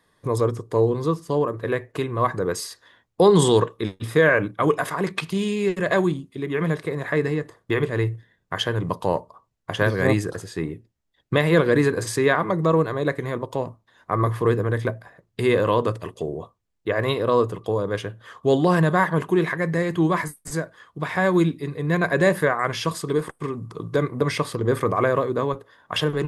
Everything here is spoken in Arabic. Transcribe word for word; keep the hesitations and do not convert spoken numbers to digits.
نظرية التطور نظرية التطور قامت قايله لك كلمة واحدة بس: انظر الفعل أو الأفعال الكتيرة قوي اللي بيعملها الكائن الحي دهيت، بيعملها ليه؟ عشان البقاء، عشان الغريزة بالظبط. الأساسية. ما هي الغريزة الأساسية؟ عمك داروين قام قايل لك إن هي البقاء، عمك فرويد قام قايل لك لا، هي إرادة القوة. يعني إيه إرادة القوة يا باشا؟ والله أنا بعمل كل الحاجات دهيت وبحزق وبحاول إن, إن أنا أدافع عن الشخص اللي بيفرض قدام قدام الشخص اللي بيفرض عليا رأيه دوت، عشان